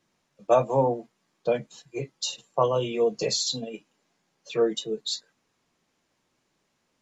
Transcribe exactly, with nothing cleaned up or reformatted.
Above all, don't forget to follow your destiny through to its